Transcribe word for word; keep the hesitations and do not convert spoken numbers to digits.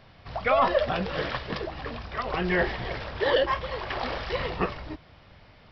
Go under. Go under.